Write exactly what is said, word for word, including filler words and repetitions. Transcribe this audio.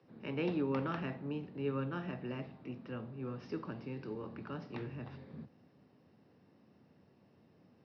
and then you will not have miss you will not have left the term you will still continue to work because you have